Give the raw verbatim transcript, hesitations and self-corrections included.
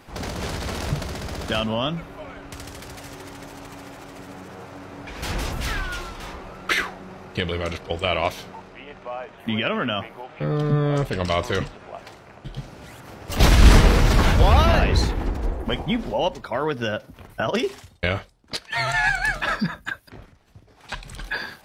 Down one. Whew. Can't believe I just pulled that off. You got him or no? Uh, I think I'm about to. What? Nice. Wait, can you blow up a car with the Ellie? Yeah.